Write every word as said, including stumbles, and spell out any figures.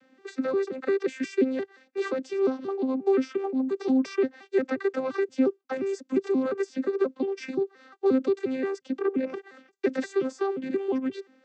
Всегда возникает ощущение, не хватило, могло больше, могло быть лучше. Я так этого хотел, а не испытывал радости, когда получил. Вот тут внеязкие проблемы. Это все на самом деле может быть